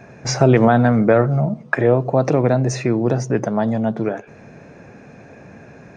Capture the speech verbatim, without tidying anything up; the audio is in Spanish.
La raza alemana en Brno creó cuatro grandes figuras de tamaño natural.